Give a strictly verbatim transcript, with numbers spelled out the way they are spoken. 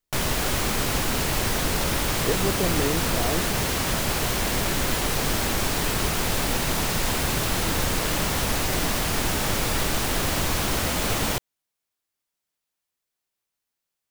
Eu vou também, tá?